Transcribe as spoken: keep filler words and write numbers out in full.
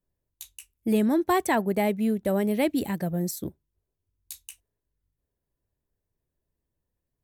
Lemon fata guda biyu da wani rabi a gabansu.